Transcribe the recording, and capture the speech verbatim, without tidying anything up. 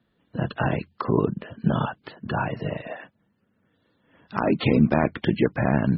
that I could not die there. I came back to Japan